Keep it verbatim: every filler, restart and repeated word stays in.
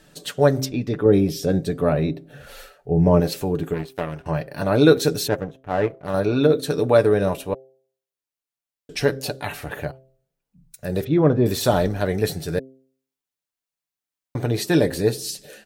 twenty degrees centigrade or minus four degrees Fahrenheit. And I looked at the severance pay and I looked at the weather in Ottawa. A trip to Africa. And if you want to do the same, having listened to this, the company still exists.